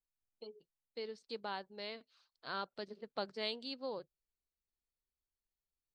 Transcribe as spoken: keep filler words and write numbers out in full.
फिर फिर उसके बाद में आप जैसे पक जाएंगी वो,